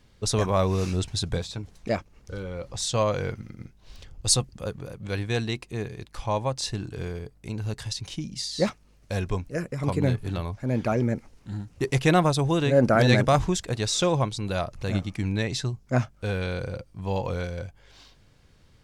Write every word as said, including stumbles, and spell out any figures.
Og så var jeg ja. bare ude og mødes med Sebastian. Ja. Øh, og så... Øh, Og så var de ved at lægge øh, et cover til øh, en, der hedder Christian Kies ja. album. Ja, jeg ham kender eller han er en dejlig mand. Mm-hmm. Jeg, jeg kender ham faktisk overhovedet ikke, men jeg mand. kan bare huske, at jeg så ham sådan der, da jeg ja. gik i gymnasiet, ja. øh, hvor, øh,